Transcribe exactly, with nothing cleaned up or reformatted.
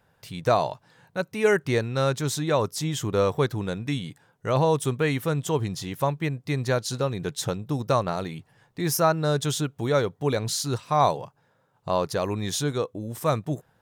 提到。那第二点呢，就是要有基础的绘图能力，然后准备一份作品集，方便店家知道你的程度到哪里。第三呢，就是不要有不良嗜好啊。哦，假如你是个无饭不